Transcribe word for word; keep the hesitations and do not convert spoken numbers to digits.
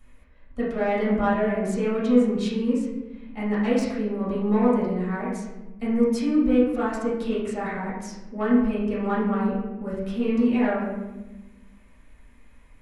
The bread and butter and sandwiches and cheese and the ice cream will be molded in hearts, and the two big frosted cakes are hearts, one pink and one white, with candy arrow